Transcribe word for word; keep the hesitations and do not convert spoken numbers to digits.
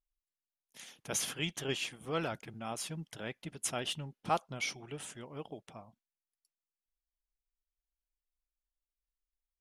Das Friedrich-Wöhler-Gymnasium trägt die Bezeichnung „Partnerschule für Europa“.